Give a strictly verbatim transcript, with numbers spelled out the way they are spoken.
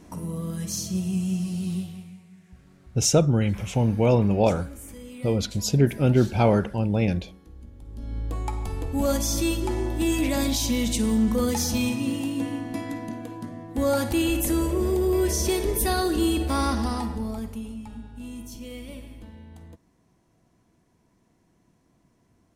The submarine performed well in the water, but was considered underpowered on land.